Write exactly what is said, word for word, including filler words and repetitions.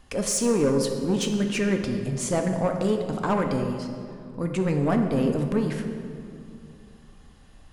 of cereals reaching maturity in seven or eight of our days, or during one day of brief.